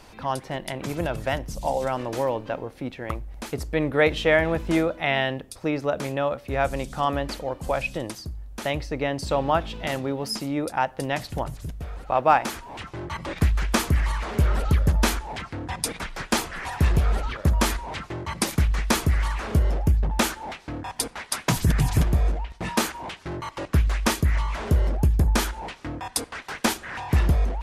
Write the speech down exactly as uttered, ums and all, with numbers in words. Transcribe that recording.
content, and even events all around the world that we're featuring. It's been great sharing with you, and please let me know if you have any comments or questions. Thanks again so much, and we will see you at the next one. Bye-bye.